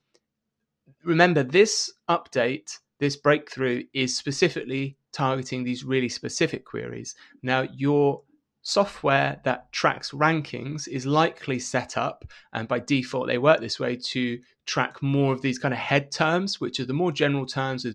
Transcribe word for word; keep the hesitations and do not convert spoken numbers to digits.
remember, this update, this breakthrough is specifically targeting these really specific queries. Now, your software that tracks rankings is likely set up, and by default they work this way, to track more of these kind of head terms, which are the more general terms with